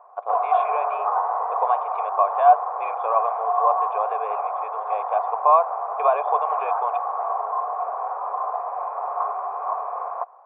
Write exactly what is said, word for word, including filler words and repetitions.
اتحادیه شیرانی به کمک تیم کارکست میریم سراغ موضوعات جالب علمی توی دنیای کسب و کار که برای خودمون جای کنج